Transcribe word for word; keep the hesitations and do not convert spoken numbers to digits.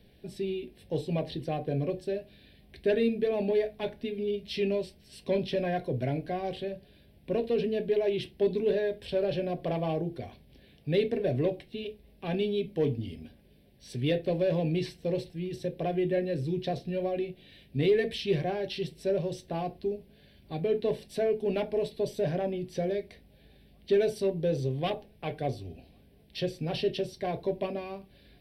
v třicátém osmém roce, kterým byla moje aktivní činnost skončena jako brankáře, protože mě byla již podruhé přeražena pravá ruka. Nejprve v lokti a nyní pod ním. Světového mistrovství se pravidelně zúčastňovali nejlepší hráči z celého státu a byl to v celku naprosto sehraný celek, těleso bez vad a kazů. Čes, naše česká kopaná